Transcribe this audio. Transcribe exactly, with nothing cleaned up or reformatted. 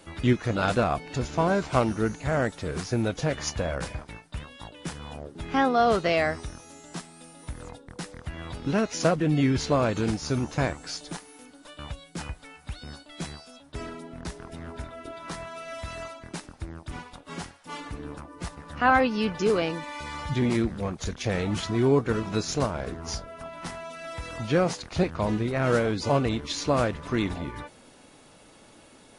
You can add up to five hundred characters in the text area. Hello there. Let's add a new slide and some text. How are you doing? Do you want to change the order of the slides? Just click on the arrows on each slide preview.